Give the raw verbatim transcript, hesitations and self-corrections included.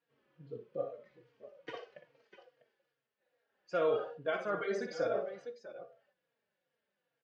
The bug. So that's our basic setup.